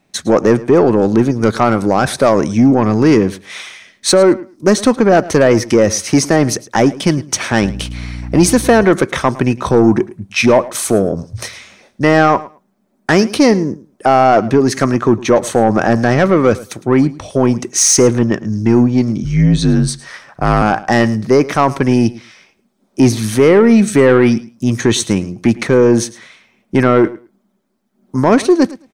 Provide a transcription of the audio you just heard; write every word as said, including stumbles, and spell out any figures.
what they've built or living the kind of lifestyle that you want to live. So let's talk about today's guest. His name's Akin Tank, and he's the founder of a company called Jotform. Now, Akin uh, built this company called Jotform, and they have over three point seven million users, uh, and their company is very, very interesting because, you know, most of the